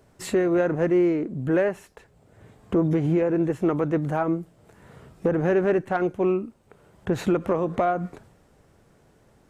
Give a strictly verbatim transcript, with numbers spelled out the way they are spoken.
We are very blessed to be here in this Navadip Dham. We are very, very thankful to Srila Prabhupada